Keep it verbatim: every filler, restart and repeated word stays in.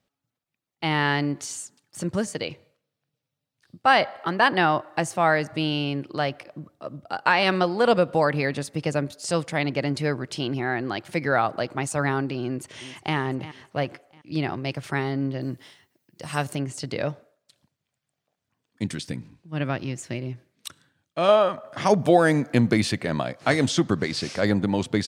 and simplicity. But on that note, as far as being like, I am a little bit bored here just because I'm still trying to get into a routine here and like figure out like my surroundings and like, you know, make a friend and have things to do. Interesting. What about you, sweetie? Uh, how boring and basic am I? I am super basic. I am the most basic